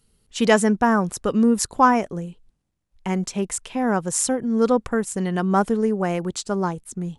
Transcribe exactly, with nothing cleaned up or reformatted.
She doesn't bounce but moves quietly and takes care of a certain little person in a motherly way which delights me.